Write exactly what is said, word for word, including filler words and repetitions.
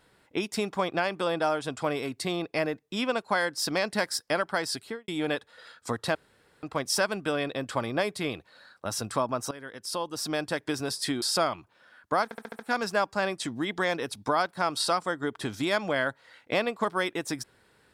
eighteen point nine billion dollars in twenty eighteen, and it even acquired Symantec's enterprise security unit for ten point seven billion dollars in twenty nineteen. Less than twelve months later, it sold the Symantec business to Sum. Broadcom is now planning to rebrand its Broadcom Software Group to VMware and incorporate its existing